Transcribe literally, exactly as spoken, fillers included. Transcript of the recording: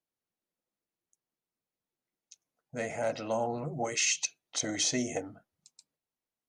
They had long wished to see him.